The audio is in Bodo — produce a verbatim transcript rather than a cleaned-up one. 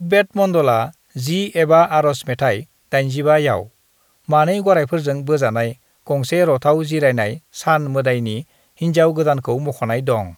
बेदमंडलआ जि एबा आरज मेथाइ दाइनजिबा आव मानै गरायफोरजों बोजानाय गंसे रथआव जिरायनाय सान मोदायनि हिनजाव गोदानखौ मख'नाय दं।